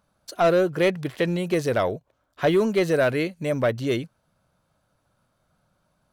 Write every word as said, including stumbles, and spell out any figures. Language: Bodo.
आरो ग्रेट ब्रिटेननि गेजेराव हायुं गेजेरारि नेमबादियै